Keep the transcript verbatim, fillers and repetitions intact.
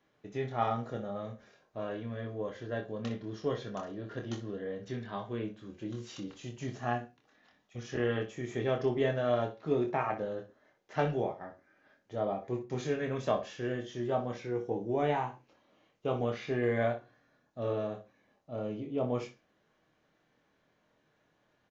也经常可能，呃，因为我是在国内读硕士嘛，一个课题组的人经常会组织一起去聚餐，就是去学校周边的各大的餐馆儿，知道吧？不不是那种小吃，是要么是火锅呀，要么是呃呃，要么是